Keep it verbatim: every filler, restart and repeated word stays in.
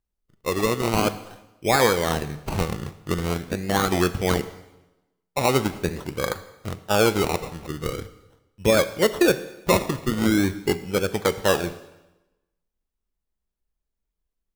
It doesn't have wire line, um, and more to your point, all of these things are there. All of the options are there. But what's the question for you that I think our partners